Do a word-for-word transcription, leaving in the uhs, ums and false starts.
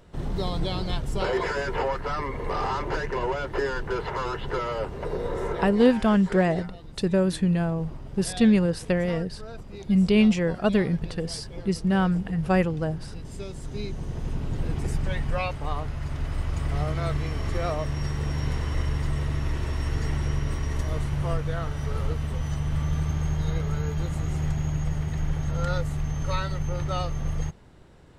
Going down that side. Hey, Transport, I'm, I'm taking a left here at this first, uh... I lived on dread, to those who know, the stimulus there is. In danger, other impetus is numb and vitalless. It's so steep, it's a straight drop-off. I don't know if you can tell how far down it goes, but anyway, this is, uh, climbing for about